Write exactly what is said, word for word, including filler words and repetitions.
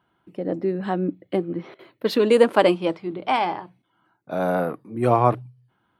Du har en personlig erfarenhet hur det är. Uh, jag har